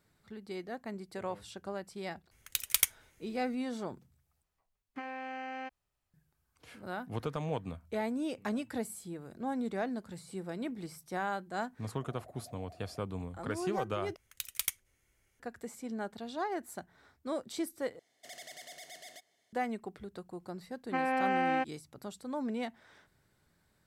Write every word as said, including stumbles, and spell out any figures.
людей, да, кондитеров, шоколадье. И я вижу... Да? Вот это модно. И они, они красивые. Ну, они реально красивые. Они блестят, да. Насколько это вкусно, вот я всегда думаю. Красиво, ну, да. Как-то сильно отражается. Ну, чисто... Да, не куплю такую конфету, не стану ее есть. Потому что, ну, мне...